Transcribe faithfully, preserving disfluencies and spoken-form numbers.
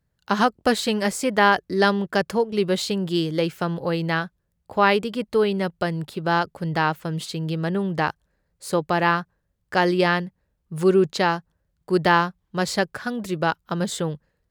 ꯑꯍꯛꯄꯁꯤꯡ ꯑꯁꯤꯗ ꯂꯝ ꯀꯠꯊꯣꯛꯂꯤꯕꯁꯤꯡꯒꯤ ꯂꯩꯐꯝ ꯑꯣꯏꯅ ꯈ꯭ꯋꯥꯏꯗꯒꯤ ꯇꯣꯏꯅ ꯄꯟꯈꯤꯕ ꯈꯨꯟꯗꯥꯐꯝꯁꯤꯡꯒꯤ ꯃꯅꯨꯡꯗ ꯁꯣꯄꯥꯔꯥ, ꯀꯜꯌꯥꯟ, ꯚꯥꯔꯨꯆ, ꯀꯨꯗꯥ, ꯃꯁꯛ ꯈꯪꯗ꯭ꯔꯤꯕ ꯑꯃꯁꯨꯡ